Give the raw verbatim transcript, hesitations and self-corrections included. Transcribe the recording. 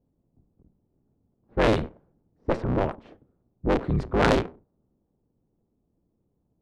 three. Sit and watch. Walking's great.